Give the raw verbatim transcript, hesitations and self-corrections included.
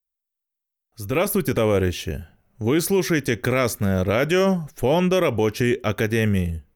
Здравствуйте, товарищи! Вы слушаете Красное радио Фонда Рабочей Академии.